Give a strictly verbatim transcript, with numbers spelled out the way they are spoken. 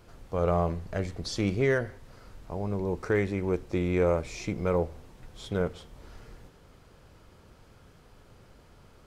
But um, as you can see here, I went a little crazy with the uh, sheet metal snips.